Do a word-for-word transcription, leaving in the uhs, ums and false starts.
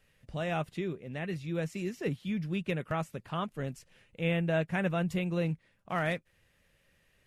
playoff too, and that is U S C. This is a huge weekend across the conference and uh, kind of untangling, all right,